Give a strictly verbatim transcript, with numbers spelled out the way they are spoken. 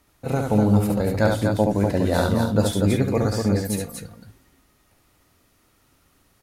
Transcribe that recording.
Terra come una fatalità sul popolo italiano da subire con rassegnazione.